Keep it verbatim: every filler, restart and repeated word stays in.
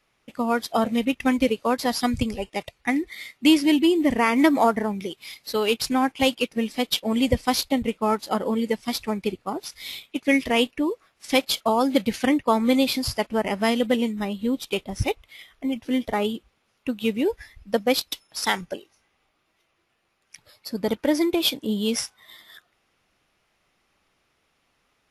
records or maybe twenty records or something like that, and these will be in the random order only. So it's not like it will fetch only the first ten records or only the first twenty records. It will try to fetch all the different combinations that were available in my huge data set, and it will try to give you the best sample. So the representation is